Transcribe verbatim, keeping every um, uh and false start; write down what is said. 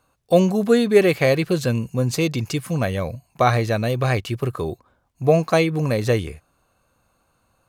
अंगुबै बेरेखायारिफोरजों मोनसे दिन्थिफुंनायाव बाहायजानाय बाहायथिफोरखौ बंकाई बुंनाय जायो।